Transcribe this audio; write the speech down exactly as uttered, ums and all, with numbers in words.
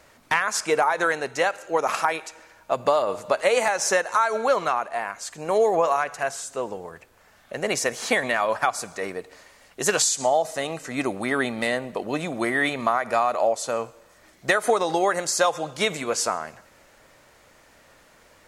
Ask it either in the depth or the height above. But Ahaz said, I will not ask, nor will I test the Lord. And then he said, Hear now, O house of David, is it a small thing for you to weary men, but will you weary my God also? Therefore the Lord himself will give you a sign.